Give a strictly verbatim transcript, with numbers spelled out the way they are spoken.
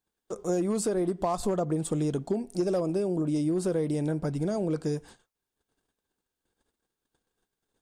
User ID password அப்படின்னு சொல்லி இருக்கும். இதில் வந்து உங்களுடைய யூசர் ஐடி என்னன்னு பார்த்தீங்கன்னா உங்களுக்கு